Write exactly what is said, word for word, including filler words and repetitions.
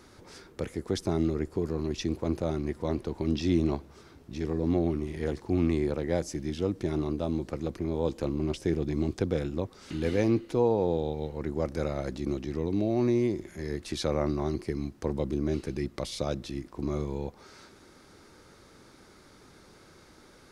perché quest'anno ricorrono i cinquanta anni quando con Gino Girolomoni e alcuni ragazzi di Isolpiano andammo per la prima volta al monastero di Montebello. L'evento riguarderà Gino Girolomoni e ci saranno anche probabilmente dei passaggi, come avevo